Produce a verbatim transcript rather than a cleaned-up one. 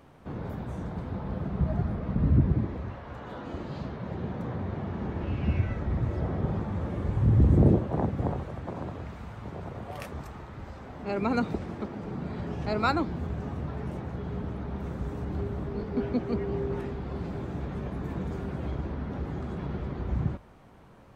Hermano, hermano.